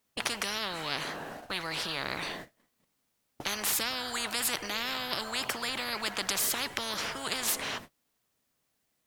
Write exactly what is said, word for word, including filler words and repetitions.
A week ago, we were here. And so we visit now, a week later, with the disciple who is